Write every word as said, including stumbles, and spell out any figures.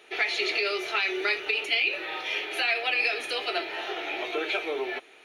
Prestige Girls Home Rugby team. So what have we got in store for them? I've got a couple of little